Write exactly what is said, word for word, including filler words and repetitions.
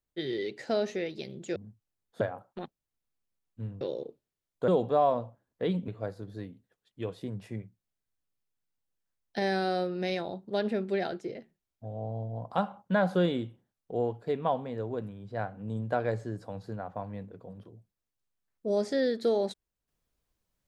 是科学研究。对啊，嗯，对，我不知道，哎，你块是不是有兴趣？呃，没有，完全不了解。哦啊，那所以我可以冒昧的问你一下，您大概是从事哪方面的工作？我是做